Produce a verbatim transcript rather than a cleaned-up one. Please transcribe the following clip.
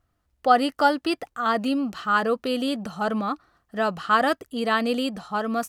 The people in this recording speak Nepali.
परिकल्पित आदिम भारोपेली धर्म र भारत इरानेली धर्म